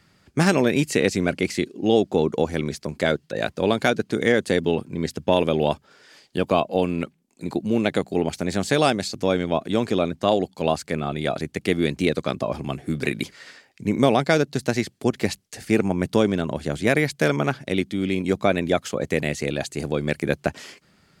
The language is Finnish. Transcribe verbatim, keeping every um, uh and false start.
Mähän olen itse esimerkiksi low-code-ohjelmiston käyttäjä. Että ollaan käytetty Airtable-nimistä palvelua, joka on niin kuin mun näkökulmasta, niin se on selaimessa toimiva jonkinlainen taulukkolaskennan ja sitten kevyen tietokantaohjelman hybridi. Niin me ollaan käytetty sitä siis podcast-firmamme toiminnanohjausjärjestelmänä, eli tyyliin jokainen jakso etenee siellä ja siihen voi merkitä, että